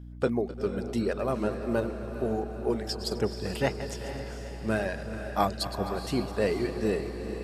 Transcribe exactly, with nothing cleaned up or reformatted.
motorn med delarna, men, men och, och liksom sätta upp det rätt med allt som kommer till. Det är ju det,